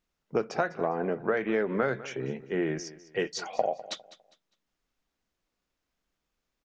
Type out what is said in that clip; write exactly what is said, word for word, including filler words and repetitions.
The tagline of Radio Mirchi is "It's hot".